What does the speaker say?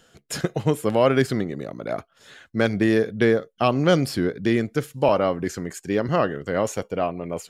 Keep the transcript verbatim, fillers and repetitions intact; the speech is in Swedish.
Och så var det liksom inget mer med det. Men det, det används ju, det är inte bara av liksom extremhöger, utan jag har sett det användas